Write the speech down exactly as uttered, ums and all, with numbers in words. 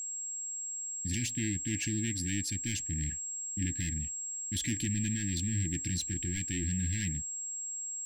Зрештою, той чоловік, здається, теж помер у лікарні, оскільки ми не мали змоги відтранспортувати його негайно.